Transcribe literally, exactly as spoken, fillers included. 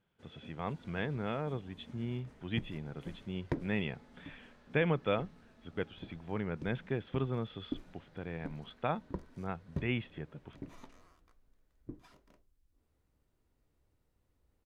С Иван сме на различни позиции, на различни мнения. Темата, за която ще си говорим днес, е свързана с повторяемостта на действията.